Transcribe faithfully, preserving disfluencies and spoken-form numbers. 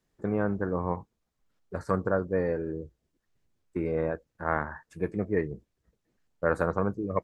tenía ante los ojos las soundtracks del de, ah, Shingeki no Kyojin. Pero, o sea, no solamente los